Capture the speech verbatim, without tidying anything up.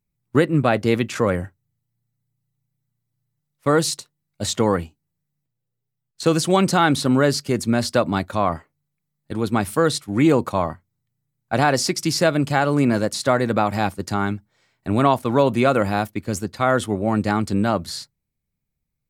Written by David Troyer. First, a story. So this one time, some res kids messed up my car. It was my first real car. I'd had a sixty-seven Catalina that started about half the time and went off the road the other half because the tires were worn down to nubs.